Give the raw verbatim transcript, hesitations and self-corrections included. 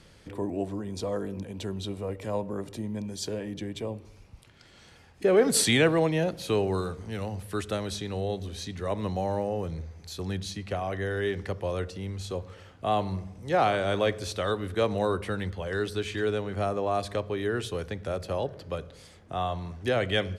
Court Wolverines are in, in terms of uh, caliber of team in this uh, A J H L? Yeah, we haven't seen everyone yet, so we're, you know, first time we've seen Olds, we see Drum tomorrow, and still need to see Calgary and a couple other teams. So, um, yeah, I, I like the start. We've got more returning players this year than we've had the last couple of years, so I think that's helped. But, um, yeah, again,